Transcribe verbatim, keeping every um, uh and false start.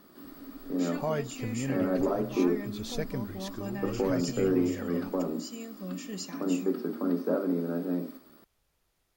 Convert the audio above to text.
Hyde Community College is a secondary school located in the area.